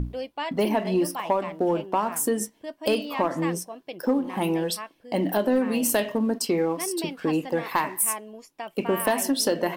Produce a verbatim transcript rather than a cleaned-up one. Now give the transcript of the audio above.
They have used cardboard boxes, egg cartons, coat hangers, and other recycled materials to create their hats. A professor said the